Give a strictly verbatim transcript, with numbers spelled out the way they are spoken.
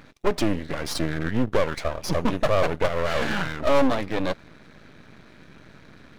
What do you guys do? You better tell us. You probably got it out. Oh my goodness.